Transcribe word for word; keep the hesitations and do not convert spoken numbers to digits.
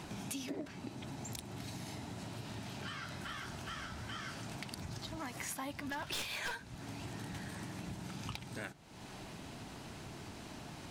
deep. I'm like psych about you. Yeah.